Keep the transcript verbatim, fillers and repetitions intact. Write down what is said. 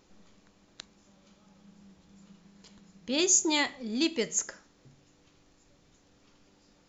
песня липецк